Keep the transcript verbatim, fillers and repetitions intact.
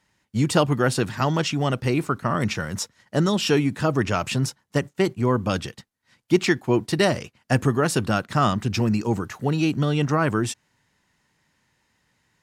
You tell Progressive how much you want to pay for car insurance, and they'll show you coverage options that fit your budget. Get your quote today at Progressive dot com to join the over twenty-eight million drivers.